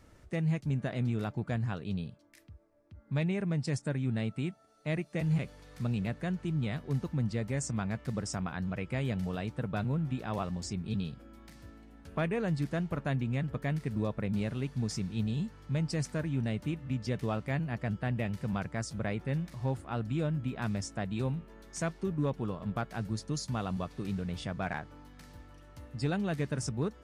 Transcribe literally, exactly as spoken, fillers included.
Ten Hag minta M U lakukan hal ini. Manajer Manchester United, Erik ten Hag, mengingatkan timnya untuk menjaga semangat kebersamaan mereka yang mulai terbangun di awal musim ini. Pada lanjutan pertandingan pekan kedua Premier League musim ini, Manchester United dijadwalkan akan tandang ke markas Brighton Hove Albion di Amex Stadium, Sabtu dua puluh empat Agustus malam waktu Indonesia Barat. Jelang laga tersebut,